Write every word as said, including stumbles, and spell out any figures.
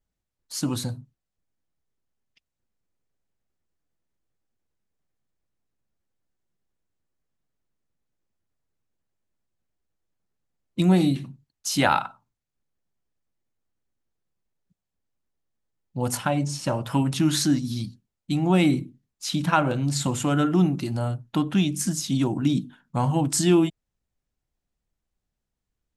是不是？因为甲，我猜小偷就是乙，因为其他人所说的论点呢，都对自己有利，然后只有